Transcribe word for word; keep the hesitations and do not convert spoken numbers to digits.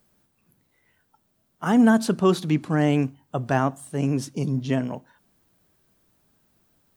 I'm not supposed to be praying about things in general.